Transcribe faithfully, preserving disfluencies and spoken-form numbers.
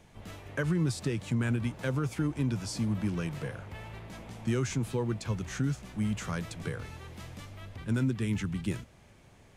Every mistake humanity ever threw into the sea would be laid bare. The ocean floor would tell the truth we tried to bury. And then the danger began.